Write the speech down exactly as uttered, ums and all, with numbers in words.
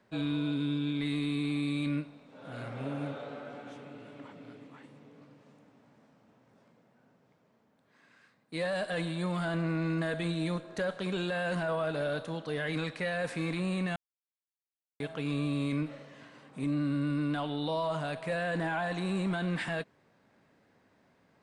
آمين. يا أيها النبي اتق الله ولا تطع الكافرين والمنافقين إن الله كان عليما حكيما.